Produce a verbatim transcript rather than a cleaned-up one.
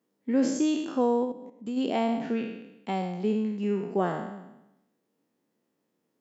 Lucy Koh, D N Pritt, and Lim Yew Kuan.